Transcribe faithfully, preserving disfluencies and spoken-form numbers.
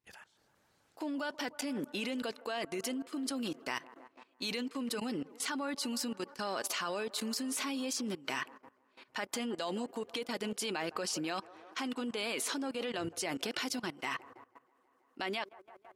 콩과 팥은 이른 것과 늦은 품종이 있다. 이른 품종은 삼월 중순부터 사월 중순 사이에 심는다. 밭은 너무 곱게 다듬지 말 것이며 한 군데에 서너 개를 넘지 않게 파종한다. 만약